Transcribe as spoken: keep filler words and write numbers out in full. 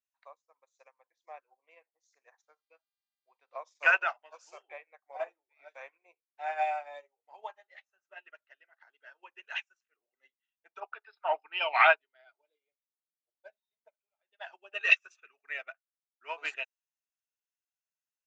تتأثر، بس لما تسمع الأغنية تحس الإحساس ده وتتأثر جدع مظبوط كأنك مريض بيه، فاهمني؟ ايوه ما هو ده الإحساس بقى اللي بكلمك عليه بقى، هو ده الإحساس في الأغنية. أنت ممكن تسمع أغنية وعادي ما ولا يهمك، بس أنت بتقول عليه بقى هو ده الإحساس في الأغنية بقى اللي هو بيغني.